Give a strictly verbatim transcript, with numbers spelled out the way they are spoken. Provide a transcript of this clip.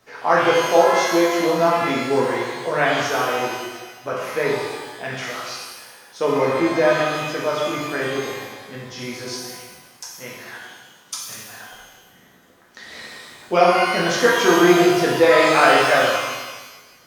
Our default switch will not be worry or anxiety, but faith and trust. So Lord, do that in each of us, we pray today. In Jesus' name, amen. Amen. Well, in the scripture reading today, I have